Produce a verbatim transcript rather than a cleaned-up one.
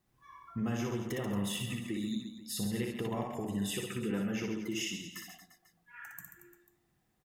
Majoritaire dans le sud du pays, son électorat provient surtout de la majorité chiite.